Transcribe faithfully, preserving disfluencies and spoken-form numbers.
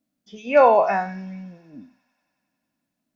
che io ehm,